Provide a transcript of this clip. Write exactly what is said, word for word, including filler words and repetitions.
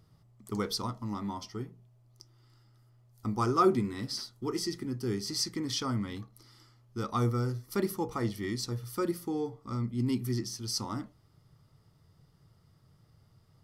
the website, Online Mastery. And by loading this, what this is going to do is this is going to show me that over thirty-four page views, so for thirty-four um, unique visits to the site,